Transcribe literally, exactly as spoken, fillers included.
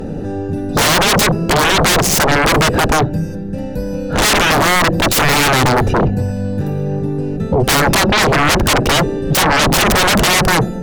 यारों जब पहली बार समंदर देखा था, हर लहर कुछ नया ला रही थी।